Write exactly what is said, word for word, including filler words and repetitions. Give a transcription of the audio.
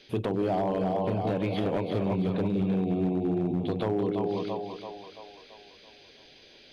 في طبيعة ولا مكان تاريخي أكتر من مكان تطور.